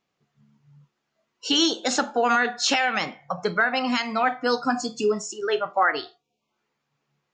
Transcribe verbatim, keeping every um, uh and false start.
He is a former chairman of the Birmingham North Field constituency Labour Party.